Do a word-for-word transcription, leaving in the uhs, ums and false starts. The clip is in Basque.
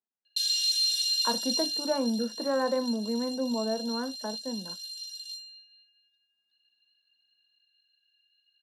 Arkitektura industrialaren mugimendu modernoan sartzen da.